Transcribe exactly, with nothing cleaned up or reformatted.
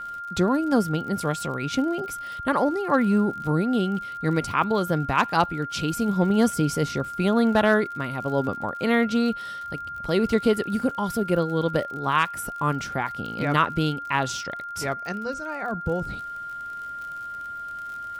during those maintenance restoration weeks, not only are you bringing your metabolism back up, you're chasing homeostasis, you're feeling better, you might have a little bit more energy, like play with your kids. You can also get a little bit lax on tracking and yep. not being as strict. Yep. And Liz and I are both